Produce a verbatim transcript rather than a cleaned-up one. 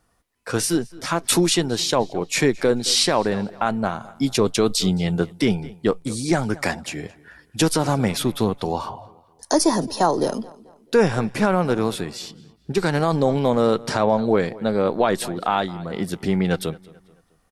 可是它出现的效果却跟少年安娜一九九几年的电影有一样的感觉，你就知道它美术做得多好，而且很漂亮。对，很漂亮的流水席，你就感觉到浓浓的台湾味，那个外厨阿姨们一直拼命的准